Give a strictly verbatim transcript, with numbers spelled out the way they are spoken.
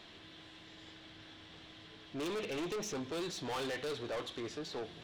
Name it anything simple, small letters without spaces. So